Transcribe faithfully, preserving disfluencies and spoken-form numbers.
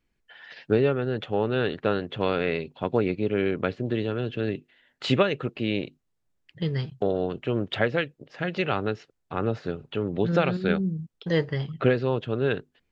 왜냐면은 저는 일단 저의 과거 얘기를 말씀드리자면 저는 집안이 그렇게 네네. 어 좀 잘 살 살지를 않았 않았어요. 좀 못 살았어요. 음, 네네. 그래서 저는